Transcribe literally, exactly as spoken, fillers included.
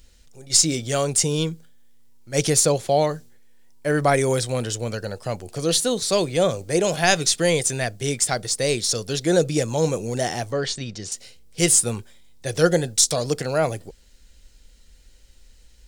when you see a young team make it so far, everybody always wonders when they're going to crumble because they're still so young. They don't have experience in that big type of stage. So there's going to be a moment when that adversity just hits them that they're going to start looking around like,